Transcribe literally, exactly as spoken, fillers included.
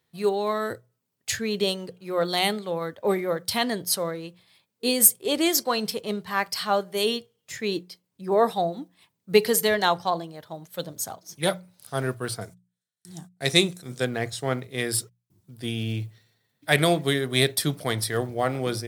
you're treating your landlord or your tenant, sorry, is it is going to impact how they treat your home because they're now calling it home for themselves. Yep, one hundred percent. Yeah. I think the next one is the, I know we we had two points here. One was